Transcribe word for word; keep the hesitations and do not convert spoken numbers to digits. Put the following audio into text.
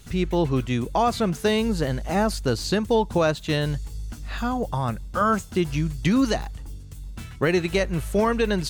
people who do awesome things and ask the simple question, how on earth did you do that? Ready to get informed and inspired?